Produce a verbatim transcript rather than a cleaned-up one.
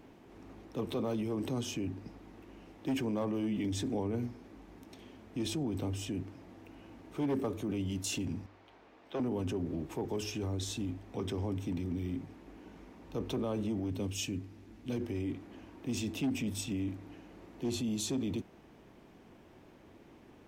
答得那向他說：你從哪裏認識我呢？耶穌回答說：斐理伯叫你以前，當你還在無花果樹下時，我就看見了你。答得那爾回答說：拉比，你是天主子，你是以色列的